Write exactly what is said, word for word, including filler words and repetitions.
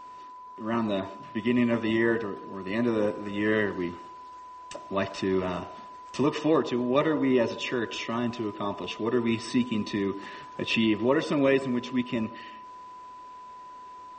Around the beginning of the year or the end of the, the year, we like to uh, to look forward to what are we as a church trying to accomplish? What are we seeking to achieve? What are some ways in which we can